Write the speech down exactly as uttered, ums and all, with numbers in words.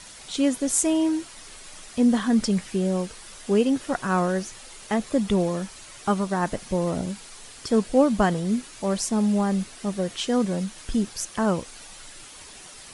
She is the same in the hunting field, waiting for hours at the door of a rabbit burrow, till poor Bunny or some one of her children peeps out.